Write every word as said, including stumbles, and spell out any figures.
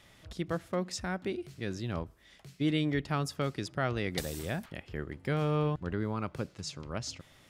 keep our folks happy, because, you know, feeding your townsfolk is probably a good idea. Yeah, here we go. Where do we want to put this restaurant?